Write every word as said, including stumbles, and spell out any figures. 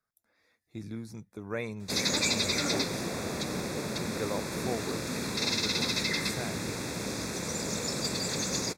He loosened the reins and galloped forward over the sands.